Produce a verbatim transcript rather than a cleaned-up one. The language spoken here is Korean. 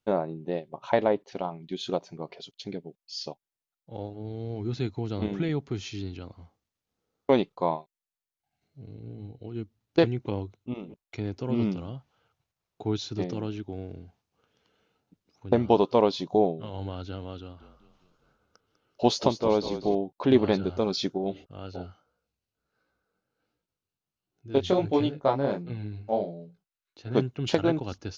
아닌데 막 하이라이트랑 뉴스 같은 거 계속 챙겨보고 있어. 어, 요새 그거잖아. 음, 플레이오프 시즌이잖아. 그러니까. 어, 어제 근데 보니까 음, 걔네 음, 떨어졌더라. 골스도 네, 떨어지고 누구냐? 덴버도 떨어지고 어, 맞아, 맞아. 보스턴 떨어지고 클리브랜드 맞아, 떨어지고. 어. 맞아. 근데 근데 최근 나는 걔네, 보니까는 음, 어, 그 쟤는 좀 잘할 최근 것 같았어.